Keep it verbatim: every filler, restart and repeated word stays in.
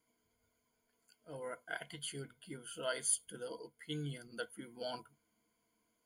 Our attitude gives rise to the opinion that we want to.